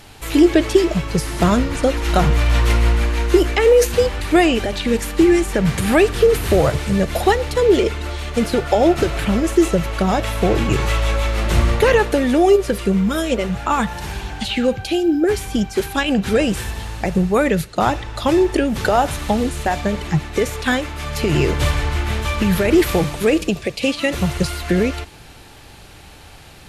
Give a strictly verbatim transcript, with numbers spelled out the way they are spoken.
liberty of the sons of God. We earnestly pray that you experience a breaking forth in the quantum leap into all the promises of God for you. Gird up the loins of your mind and heart as you obtain mercy to find grace by the word of God coming through God's own servant at this time to you. Be ready for great impartation of the Spirit